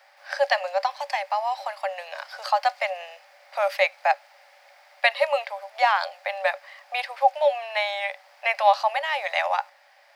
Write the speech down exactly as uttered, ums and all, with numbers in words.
คือแต่มึงก็ต้องเข้าใจป่ะว่าคนคนหนึ่งอ่ะคือเขาจะเป็น perfect แบบเป็นให้มึงทุกๆอย่างเป็นแบบมีทุกๆมุมในในตัวเขาไม่ได้อยู่แล้วอ่ะ